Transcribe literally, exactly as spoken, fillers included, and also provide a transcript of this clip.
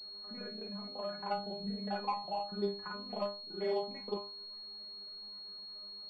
คืนเงินทั้งหมดนะครับผมยืนยันว่าขอคืนทั้งหมดเร็วที่สุด